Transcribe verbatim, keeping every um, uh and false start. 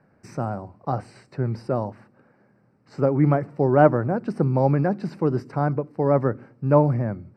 reconcile us to himself, so that we might forever, not just a moment, not just for this time, but forever know him